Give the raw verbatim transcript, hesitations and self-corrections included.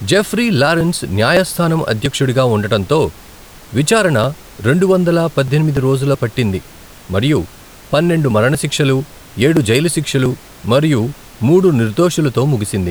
Jeffrey Lawrence న్యాయస్థానం అధ్యక్షుడిగా ఉండటంతో, విచారణ రెండు వందల పద్దెనిమిది రోజుల పట్టింది మరియు పన్నెండు మరణశిక్షలు, ఏడు జైలు శిక్షలు మరియు మూడు నిర్దోషులతో ముగిసింది.